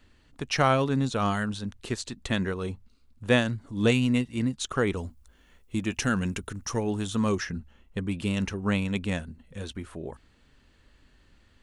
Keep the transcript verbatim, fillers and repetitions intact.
the child in his arms and kissed it tenderly. Then, laying it in its cradle, he determined to control his emotion and began to reign again as before.